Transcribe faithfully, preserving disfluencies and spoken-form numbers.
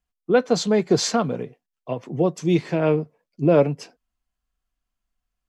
let us make a summary of what we have learned